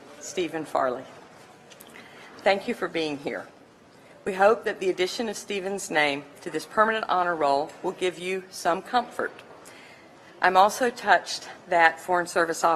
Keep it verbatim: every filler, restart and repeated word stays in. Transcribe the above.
Stephen Farley. Thank you for being here. We hope that the addition of Stephen's name to this permanent honor roll will give you some comfort. I'm also touched that Foreign Service